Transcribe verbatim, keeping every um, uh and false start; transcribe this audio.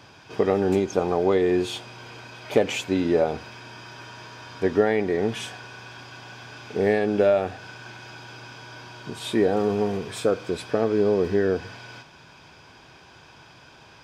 put underneath on the ways, catch the uh, the grindings. And uh, let's see, I don't know, set this probably over here.